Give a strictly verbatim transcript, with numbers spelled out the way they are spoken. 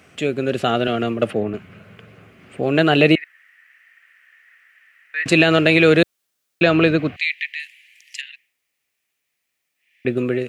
ഒളിച്ചു വെക്കുന്ന ഒരു സാധനമാണ് നമ്മുടെ ഫോണ്. ഫോണിനെ നല്ല രീതിയിൽ ഉപയോഗിച്ചില്ല എന്നുണ്ടെങ്കിൽ ഒരു നമ്മളിത് കുത്തിയിട്ടിട്ട് എടുക്കുമ്പോൾ